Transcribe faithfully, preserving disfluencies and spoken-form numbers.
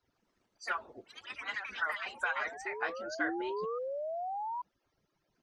So I can start making